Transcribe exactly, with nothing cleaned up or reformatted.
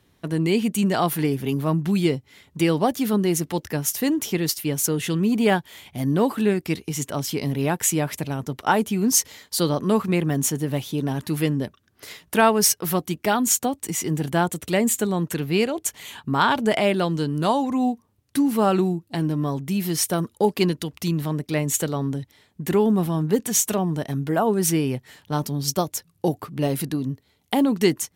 De negentiende aflevering van Boeien. Deel wat je van deze podcast vindt, gerust via social media. En nog leuker is het als je een reactie achterlaat op iTunes, zodat nog meer mensen de weg hier naartoe vinden. Trouwens, Vaticaanstad is inderdaad het kleinste land ter wereld, maar de eilanden Nauru, Tuvalu en de Maldiven staan ook in de top tien van de kleinste landen. Dromen van witte stranden en blauwe zeeën, laat ons dat ook blijven doen. En ook dit,